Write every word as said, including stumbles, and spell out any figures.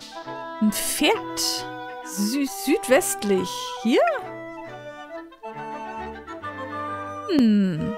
Ein Pferd. Sü südwestlich. Hier? Hm.